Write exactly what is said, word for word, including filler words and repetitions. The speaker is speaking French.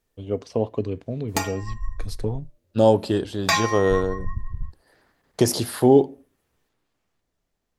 Il va pas savoir quoi de répondre. Il va dire, vas-y, casse-toi. Non, ok, je vais dire euh, qu'est-ce qu'il faut